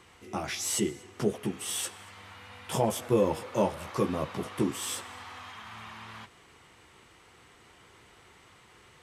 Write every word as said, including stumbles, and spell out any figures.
H C pour tous. Transport hors du commun pour tous.